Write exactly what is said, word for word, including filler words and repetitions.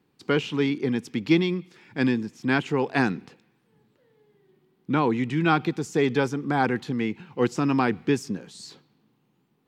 especially in its beginning and in its natural end. No, you do not get to say it doesn't matter to me or it's none of my business.